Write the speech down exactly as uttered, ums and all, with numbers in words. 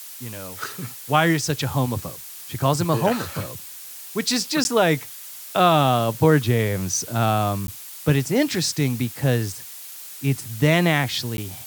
you know, why are you such a homophobe? She calls him a yeah. homophobe, which is just like, oh, poor James. Um, but it's interesting because it's then actually